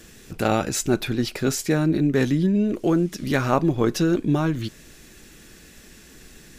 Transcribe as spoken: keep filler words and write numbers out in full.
Da ist natürlich Christian in Berlin und wir haben heute mal wieder